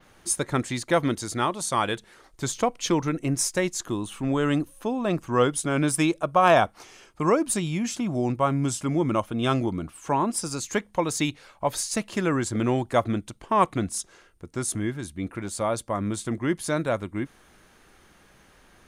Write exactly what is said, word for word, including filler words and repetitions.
The country's government has now decided to stop children in state schools from wearing full-length robes known as the abaya. The robes are usually worn by Muslim women, often young women. France has a strict policy of secularism in all government departments, but this move has been criticised by Muslim groups and other groups.